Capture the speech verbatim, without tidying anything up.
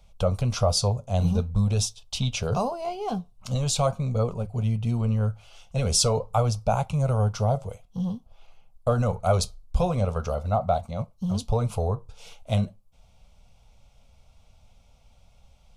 Duncan Trussell and mm-hmm. the Buddhist teacher. Oh, yeah, yeah. And he was talking about, like, what do you do when you're... Anyway, so I was backing out of our driveway. Mm-hmm. Or no, I was pulling out of our driveway, not backing out. Mm-hmm. I was pulling forward. And